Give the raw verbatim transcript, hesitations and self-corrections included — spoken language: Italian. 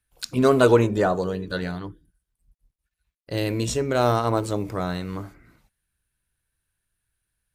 In onda con il diavolo in italiano. E mi sembra Amazon Prime.